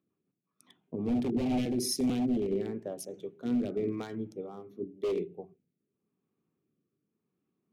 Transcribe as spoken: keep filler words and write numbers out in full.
Omuntu gwe nnali simanyi ye yantaasa kyokka nga be mmanyi tebanfuddeeko.